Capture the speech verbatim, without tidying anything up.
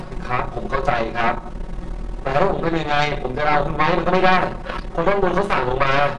ครับผมเข้าใจครับแต่ถ้าผมเป็นยังไงผมจะเอาคุณไว้มันก็ไม่ได้คนต้องบนเขาสั่งลงมา